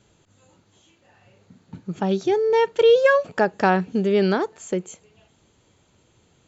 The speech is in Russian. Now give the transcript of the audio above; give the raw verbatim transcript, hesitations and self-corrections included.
военная приемка ка двенадцать